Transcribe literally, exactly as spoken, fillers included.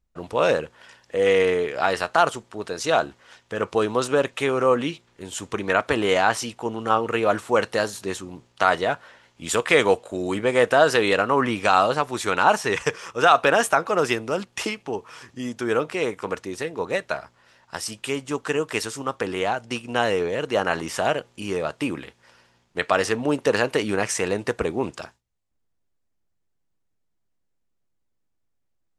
un poder, eh, a desatar su potencial. Pero pudimos ver que Broly, en su primera pelea así con una- un rival fuerte as- de su talla, hizo que Goku y Vegeta se vieran obligados a fusionarse. O sea, apenas están conociendo al tipo y tuvieron que convertirse en Gogeta. Así que yo creo que eso es una pelea digna de ver, de analizar y debatible. Me parece muy interesante y una excelente pregunta.